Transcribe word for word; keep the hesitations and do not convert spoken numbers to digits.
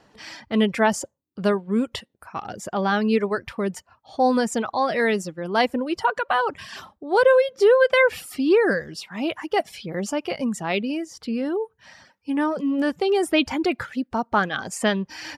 and address the root cause, allowing you to work towards wholeness in all areas of your life. And we talk about, what do we do with our fears, right? I get fears, I get anxieties. Do you? You know, and the thing is, they tend to creep up on us, and